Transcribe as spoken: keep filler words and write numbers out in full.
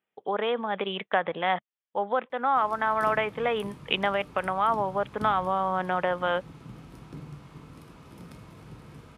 ஒரே மாதிரி இருக்காதுல்ல. ஒவ்வொருத்தனும் அவன் அவனோட இதுல இன் இன்னோவேட் பண்ணுவான். ஒவ்வொருத்தனும் அவன் அவனோட வ